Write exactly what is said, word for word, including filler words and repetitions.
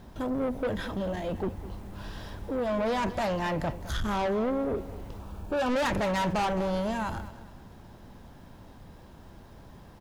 ถ้ากูควรทำอะไรกูกูยังไม่อยากแต่งงานกับเขากูยังไม่อยากแต่งงานตอนนี้อ่ะ